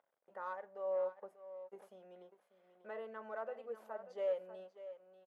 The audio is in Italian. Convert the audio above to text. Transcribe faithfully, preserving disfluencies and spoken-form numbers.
ritardo, cose simili. Ma ero innamorata di questa Jenny